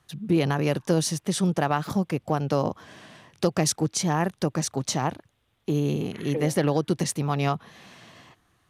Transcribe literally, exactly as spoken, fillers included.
bien abiertos. Este es un trabajo que cuando toca escuchar, toca escuchar y, y desde luego tu testimonio